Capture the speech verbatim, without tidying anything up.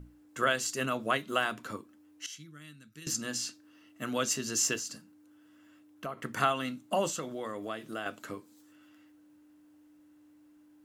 Dressed in a white lab coat, she ran the business and was his assistant. Doctor Powling also wore a white lab coat.